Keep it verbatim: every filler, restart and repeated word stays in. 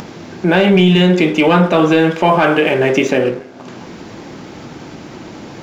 nine million twenty-one thousand four hundred and ninety-seven.